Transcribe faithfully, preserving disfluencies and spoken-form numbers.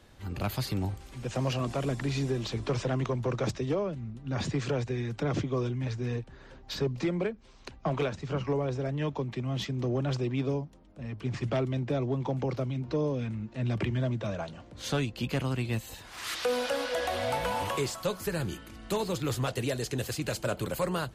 Rafa Simó. Empezamos a notar la crisis del sector cerámico en Port Castelló en las cifras de tráfico del mes de septiembre, aunque las cifras globales del año continúan siendo buenas debido eh, principalmente al buen comportamiento en, en la primera mitad del año. Soy Quique Rodríguez. Stock Ceramic. Todos los materiales que necesitas para tu reforma